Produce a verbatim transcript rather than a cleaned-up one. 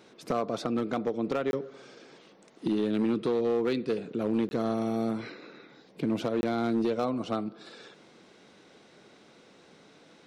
estaba pasando en campo contrario y en el minuto veinte, la única que nos habían llegado, nos han